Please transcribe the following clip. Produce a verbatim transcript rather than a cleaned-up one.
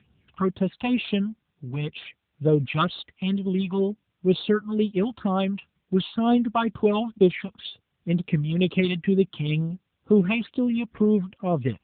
protestation, which, though just and legal, was certainly ill-timed, was signed by twelve bishops and communicated to the king, who hastily approved of it.